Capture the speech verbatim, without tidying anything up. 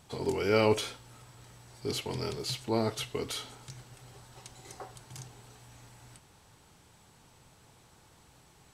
all the way out. This one then is blocked, but